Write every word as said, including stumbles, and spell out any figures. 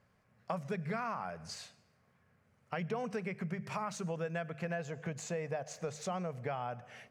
of the gods. I don't think it could be possible that Nebuchadnezzar could say that's the Son of God